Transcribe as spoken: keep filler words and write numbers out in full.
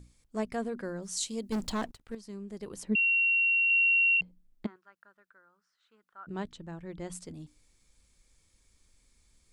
Like other girls, she had been taught to presume that it was her and like other girls, she had thought much about her destiny.